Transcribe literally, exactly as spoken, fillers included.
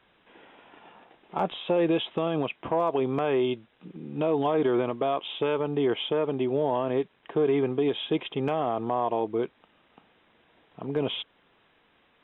I'd say this thing was probably made no later than about seventy or seventy-one. It could even be a sixty-nine model, but I'm going to